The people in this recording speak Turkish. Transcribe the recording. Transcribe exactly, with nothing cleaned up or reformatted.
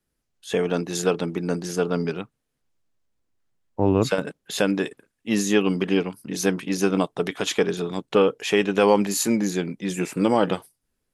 Sevilen dizilerden, bilinen dizilerden biri. Olur. Sen sen de izliyordun biliyorum. İzle, izledin hatta birkaç kere izledin. Hatta şeyde devam dizisini de izledin, izliyorsun değil mi hala?